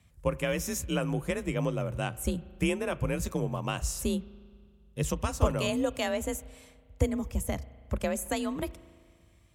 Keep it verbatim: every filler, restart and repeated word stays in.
Porque a veces las mujeres, digamos la verdad, sí. tienden a ponerse como mamás. Sí. ¿Eso pasa o no? Porque es lo que a veces tenemos que hacer. Porque a veces hay hombres